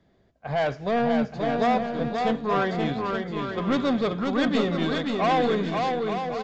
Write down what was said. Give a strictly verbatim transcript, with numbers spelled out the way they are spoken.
has learned has to love contemporary music. music. The rhythms of Caribbean music always, always